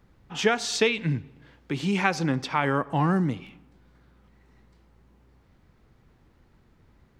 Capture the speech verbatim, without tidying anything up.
just Satan, but he has an entire army.